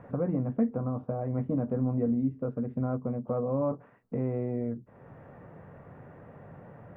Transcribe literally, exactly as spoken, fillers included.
A ver, y en efecto, ¿no? O sea, imagínate el mundialista seleccionado con Ecuador, eh,